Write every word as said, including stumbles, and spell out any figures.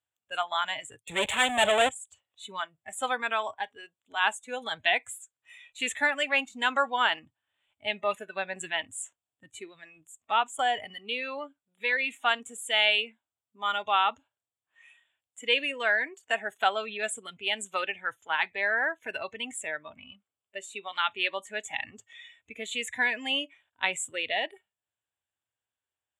that Alana is a three-time medalist. She won a silver medal at the last two Olympics. She's currently ranked number one in both of the women's events, the two women's bobsled and the new, very fun to say, monobob. Today we learned that her fellow U S Olympians voted her flag bearer for the opening ceremony, but she will not be able to attend because she is currently isolated